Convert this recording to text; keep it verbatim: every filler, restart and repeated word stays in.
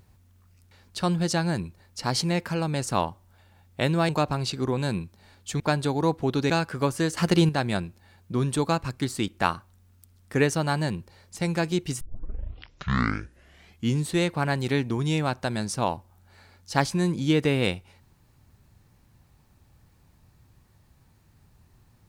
천 회장은 자신의 칼럼에서 엔와이과 방식으로는 중간적으로 보도대가 그것을 사들인다면 논조가 바뀔 수 있다. 그래서 나는 생각이 비슷... 인수에 관한 일을 논의해왔다면서 자신은 이에 대해